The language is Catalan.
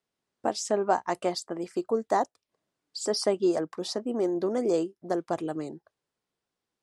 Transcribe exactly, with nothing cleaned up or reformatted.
Per salvar aquesta dificultat, se seguí el procediment d'una llei del Parlament.